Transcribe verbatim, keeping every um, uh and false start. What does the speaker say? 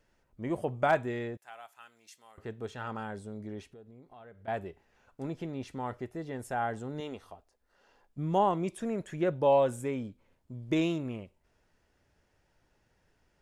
میگه خب بده طرف هم نیش مارکت باشه هم ارزون گیرش بیاد. میگیم آره بده. اونی که نیش مارکت جنس ارزون نمیخواد. ما میتونیم توی بازه‌ای بین